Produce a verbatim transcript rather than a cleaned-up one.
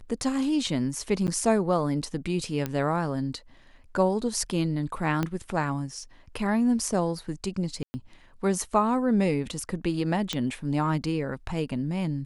The Tahitians fitting so well into the beauty of their island, gold of skin and crowned with flowers, carrying themselves with dignity, were as far removed as could be imagined from the idea of pagan men.